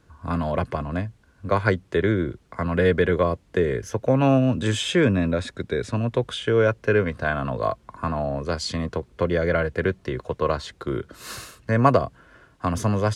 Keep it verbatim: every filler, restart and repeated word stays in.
あのラッパーのねが入ってるあのレーベルがあって、そこのじゅっしゅうねんらしくて、その特集をやってるみたいなのがあの雑誌にと取り上げられてるっていうことらしく、でまだあのその雑